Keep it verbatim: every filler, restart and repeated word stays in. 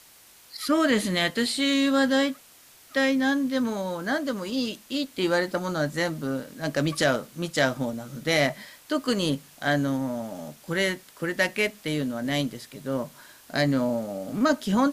そうですね。私は大体何でも、何でもいい、いいって言われたものは全部なんか見ちゃう、見ちゃう方なので、特に、あの、これ、これだけっていうのはないんですけど、あの、まあ基本